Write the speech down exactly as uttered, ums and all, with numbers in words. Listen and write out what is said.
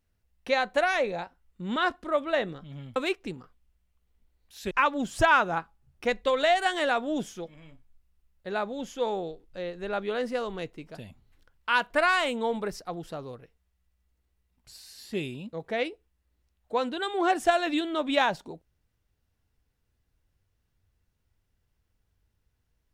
que atraiga más problemas uh-huh. a la víctima. Sí. Abusada, que toleran el abuso, uh-huh. el abuso eh, de la violencia doméstica, sí. atraen hombres abusadores. Sí. ¿Ok? Cuando una mujer sale de un noviazgo,